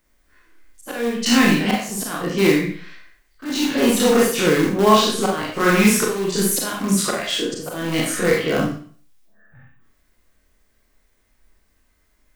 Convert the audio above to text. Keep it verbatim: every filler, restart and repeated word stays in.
So, Tony, perhaps we'll start with you. Could you please talk us through what it's like for a new school to start from scratch with designing its curriculum?